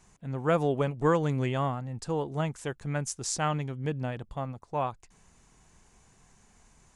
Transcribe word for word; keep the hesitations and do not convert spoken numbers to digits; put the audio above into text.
and the revel went whirlingly on until at length there commenced the sounding of midnight upon the clock.